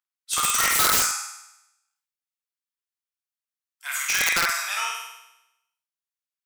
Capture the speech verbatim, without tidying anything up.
So it's pretty fast. And if we check it back to the middle,